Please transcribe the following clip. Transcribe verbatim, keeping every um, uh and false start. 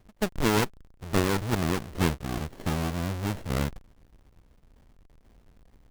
The poet bared him out gently, saying in his heart,